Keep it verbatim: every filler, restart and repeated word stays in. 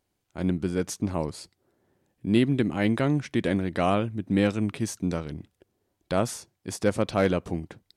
einem besetzten Haus. Neben dem Eingang steht ein Regal mit mehreren Kisten darin. Das ist der Verteilerpunkt